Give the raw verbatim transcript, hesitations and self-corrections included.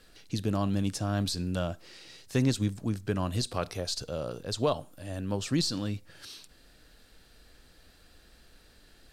He's been on many times, and uh, thing is, we've we've been on his podcast uh, as well, and most recently,